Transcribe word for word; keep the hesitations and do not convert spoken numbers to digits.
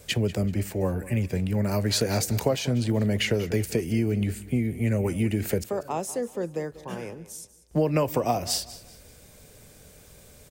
with them before anything. You want to obviously ask them questions. You want to make sure that they fit you and you you, you know what you do fits. For us or for their clients? Well, no, for us.